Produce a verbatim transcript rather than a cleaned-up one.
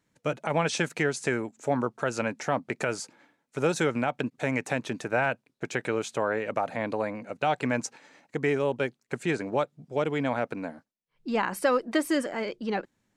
But I want to shift gears to former President Trump, because for those who have not been paying attention to that particular story about handling of documents, it could be a little bit confusing. What what do we know happened there? Yeah, so this is, uh, you know,